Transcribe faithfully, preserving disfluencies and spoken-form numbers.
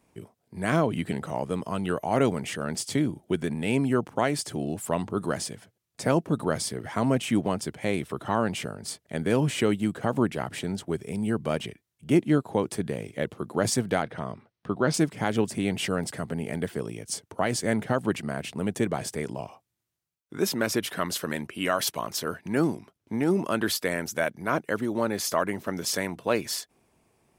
Now you can call them on your auto insurance too with the Name Your Price tool from Progressive. Tell Progressive how much you want to pay for car insurance, and they'll show you coverage options within your budget. Get your quote today at Progressive dot com. Progressive Casualty Insurance Company and Affiliates. Price and coverage match limited by state law. This message comes from N P R sponsor Noom. Noom understands that not everyone is starting from the same place.